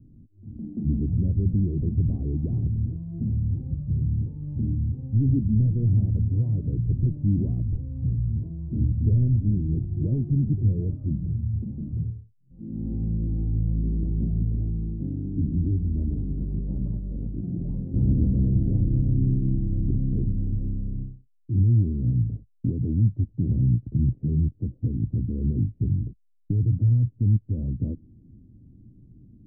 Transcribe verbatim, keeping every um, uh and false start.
You would never be able to buy a yacht. You would never have a driver to pick you up. Damn genius, welcome to K F C. Y vive un momento que jamás se repetirá. Algo maravilloso. Distinct. In a world where the weakest ones can change the fate of their nation, where the gods themselves are